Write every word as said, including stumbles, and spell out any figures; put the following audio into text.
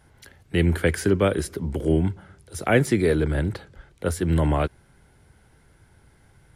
Neben Quecksilber ist Brom das einzige Element, das im Normal